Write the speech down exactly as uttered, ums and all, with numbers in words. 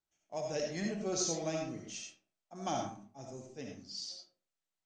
of that universal language, among other things.